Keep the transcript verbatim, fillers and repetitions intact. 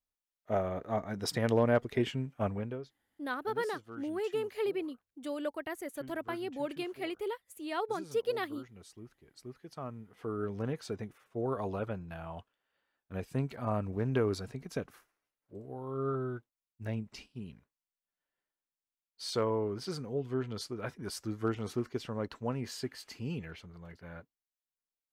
uh, uh, the standalone application on Windows. ନା ବାବା ନା, ମୁଁ ଏ ଗେମ୍ ଖେଳିବିନି। ଯୋଉ ଲୋକଟା ଶେଷ ଥର ପାଇଁ ଏ ବୋର୍ଡ ଗେମ୍ ଖେଳିଥିଲା ସିଏ ଆଉ ବଞ୍ଚିକି ନାହିଁ। Sleuthkit's on for Linux, I think four eleven now, and I think on Windows, I think it's at four nineteen. So this is an old version of Sleuth. I think this version of Sleuthkit's from like twenty sixteen or something like that.